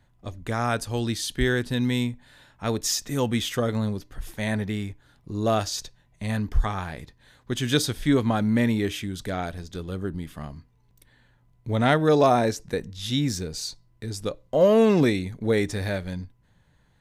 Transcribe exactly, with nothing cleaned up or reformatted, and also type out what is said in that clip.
of God's Holy Spirit in me, I would still be struggling with profanity, lust, and pride, which are just a few of my many issues God has delivered me from. When I realized that Jesus is the only way to heaven,